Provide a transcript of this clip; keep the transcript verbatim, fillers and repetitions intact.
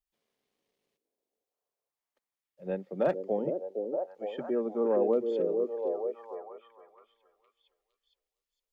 And then from that point, we should be able to go to our web server.